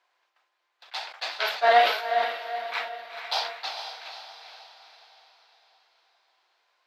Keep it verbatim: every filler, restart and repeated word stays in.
Espera aí.